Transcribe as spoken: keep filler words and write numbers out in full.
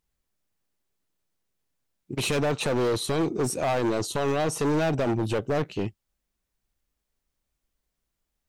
Bir şeyler çalıyorsun. Aynen. Sonra seni nereden bulacaklar ki?